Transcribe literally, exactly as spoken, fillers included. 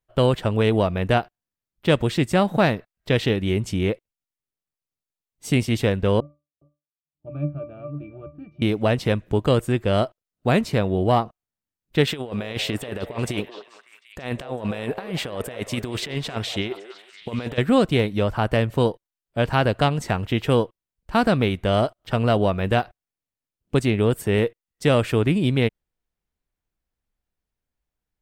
都成为我们的。这不是交换，这是连结。信息选读，我们可能领悟自己完全不够资格，完全无望，这是我们实在的光景。但当我们按手在基督身上时，我们的弱点由他担负，而他的刚强之处，他的美德成了我们的。不仅如此，就属灵一面，